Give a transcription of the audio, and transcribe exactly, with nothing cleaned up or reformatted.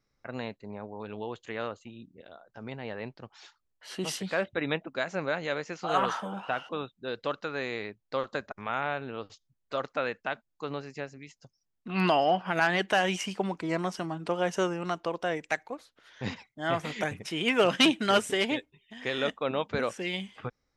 carne, tenía huevo, el huevo estrellado así, ah, también ahí adentro. Sí, No sé, sí. cada experimento que hacen, ¿verdad? Ya ves eso de los Ajá. tacos, de torta de torta de tamal, los torta de tacos, no sé si has visto. No, a la neta, ahí sí como que ya no se me antoja eso de una torta de tacos. Ya no está tan chido, ¿eh? No Qué, sé. qué loco, ¿no? Pero Sí.